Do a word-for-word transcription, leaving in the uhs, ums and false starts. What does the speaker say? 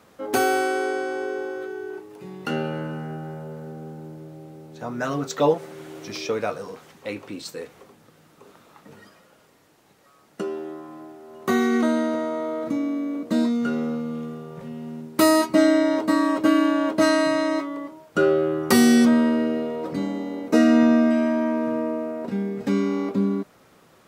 See how mellow it's going? Just show you that little A piece there.